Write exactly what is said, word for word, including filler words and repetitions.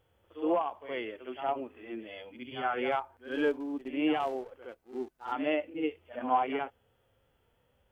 ဆိုတော့အဖွဲ့ရဲ့လှုပ်ရှားမှုသတင်းတွေကိုမီဒီယာတွေကလွယ်လွယ်ကူကူသတင်းရဖို့အတွက်ကိုဒါမဲ့နေ့ဇန်နဝါရီ